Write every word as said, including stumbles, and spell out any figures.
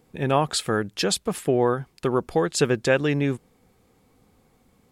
in Oxford just before the reports of a deadly new